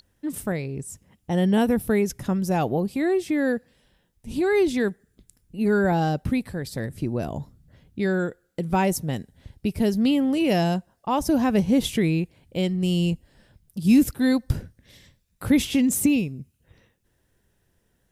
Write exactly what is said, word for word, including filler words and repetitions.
phrase and another phrase comes out. Well, here's your, here is your, your uh, precursor, if you will, your advisement, because me and Leah also have a history in the youth group Christian scene.